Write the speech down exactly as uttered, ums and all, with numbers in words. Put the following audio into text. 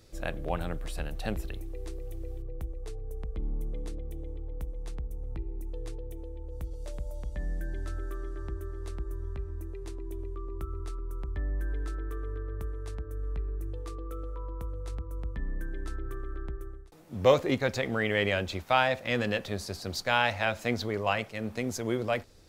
It's at one hundred percent intensity. Both Ecotech Marine Radion G five and the Neptune System Sky have things we like and things that we would like